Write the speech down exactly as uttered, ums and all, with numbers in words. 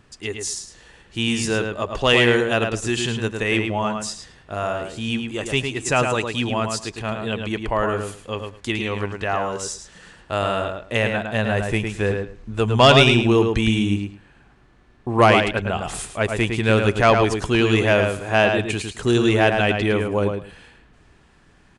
it's he's a, a player at a position that they want. Uh, he, I think it sounds like he wants to come, you know, be a part of, of getting over to Dallas. Uh, and and I think that the money will be right enough. I think, you know, the Cowboys clearly have had interest, clearly had an idea of what